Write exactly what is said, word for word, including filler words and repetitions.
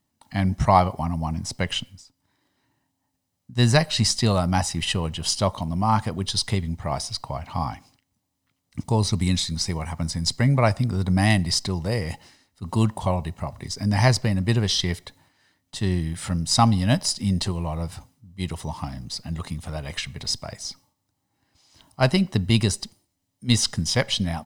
and private one-on-one inspections. There's actually still a massive shortage of stock on the market, which is keeping prices quite high. Of course, it'll be interesting to see what happens in spring, but I think the demand is still there for good quality properties. And there has been a bit of a shift to from some units into a lot of beautiful homes and looking for that extra bit of space. I think the biggest misconception out